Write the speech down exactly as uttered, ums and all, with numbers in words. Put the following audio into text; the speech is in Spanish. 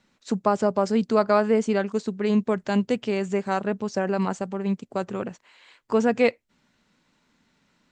su paso a paso. Y tú acabas de decir algo súper importante que es dejar reposar la masa por veinticuatro horas, cosa que